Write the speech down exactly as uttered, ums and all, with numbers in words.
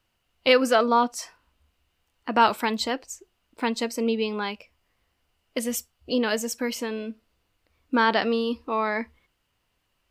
it was a lot about friendships, friendships and me being like, is this, you know, is this person mad at me? Or